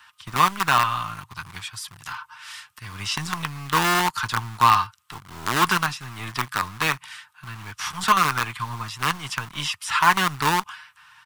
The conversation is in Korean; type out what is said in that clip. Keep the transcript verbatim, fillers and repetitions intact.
기도합니다 라고 남겨주셨습니다. 네, 우리 신성님도 가정과 또 모든 하시는 일들 가운데 하나님의 풍성한 은혜를 경험하시는 이천이십사 년도